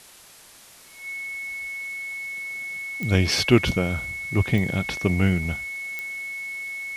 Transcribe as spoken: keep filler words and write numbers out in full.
They stood there, looking at the moon.